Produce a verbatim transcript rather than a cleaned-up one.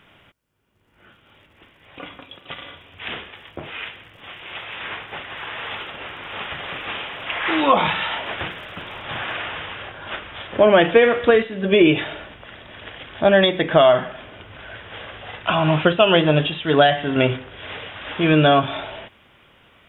One of my favorite places to be, underneath the car. I don't know, for some reason it just relaxes me, even though